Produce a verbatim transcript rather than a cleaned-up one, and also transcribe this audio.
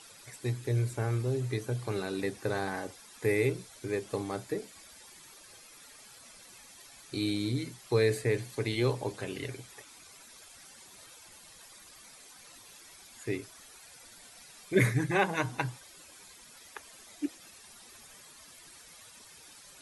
Estoy pensando, empieza con la letra T de tomate. Y puede ser frío o caliente. Sí.